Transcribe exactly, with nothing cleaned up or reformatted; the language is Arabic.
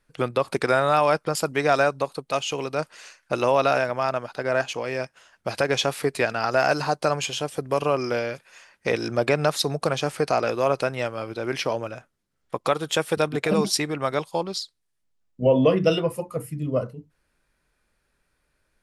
من الضغط كده. يعني انا اوقات مثلا بيجي عليا الضغط بتاع الشغل ده، اللي هو لا يا جماعه انا محتاج اريح شويه، محتاج اشفت. يعني على الاقل حتى لو مش هشفت بره ال- المجال نفسه، ممكن اشفت على اداره تانية ما بتقابلش عملاء. فكرت تشفت قبل كده وتسيب المجال خالص؟ والله ده اللي بفكر فيه دلوقتي.